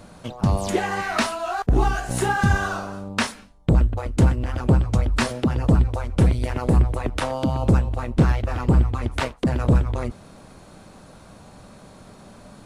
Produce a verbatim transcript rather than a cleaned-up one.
Oh. Yeah, what's up? one point one and a one point two and a one point three and a one point four, one point five and a one point six and a one point